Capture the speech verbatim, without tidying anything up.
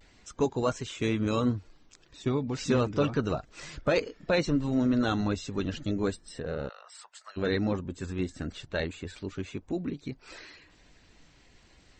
Сколько у вас еще имен? Всего больше Все, только два. два. По, по этим двум именам мой сегодняшний гость, собственно говоря, может быть известен читающей и слушающей публике.